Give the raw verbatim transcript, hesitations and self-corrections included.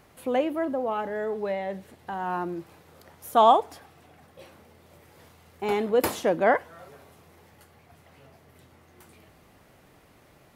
Flavor the water with um, salt and with sugar.